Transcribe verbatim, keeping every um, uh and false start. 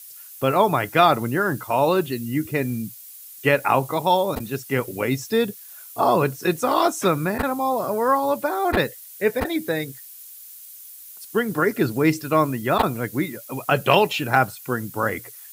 But oh my God, when you're in college and you can get alcohol and just get wasted, oh, it's it's awesome, man. I'm all we're all about it. If anything, spring break is wasted on the young. Like we adults should have spring break.